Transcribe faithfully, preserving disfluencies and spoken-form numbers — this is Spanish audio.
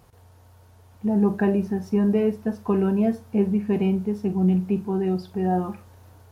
La localización de estas colonias es diferente según el tipo de hospedador.